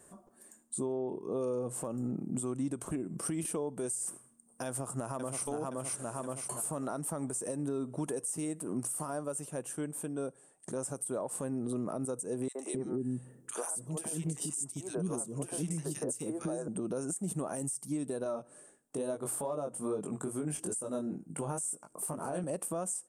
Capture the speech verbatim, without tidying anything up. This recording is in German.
So äh, von solide Pre-Show bis einfach eine Hammer-Show, eine Hammer, eine Hammer von Anfang bis Ende gut erzählt und vor allem, was ich halt schön finde, das hast du ja auch vorhin in so einem Ansatz erwähnt, eben, du hast unterschiedliche Stile, du hast unterschiedliche Erzählweisen, du, das ist nicht nur ein Stil, der da, der da gefordert wird und gewünscht ist, sondern du hast von allem etwas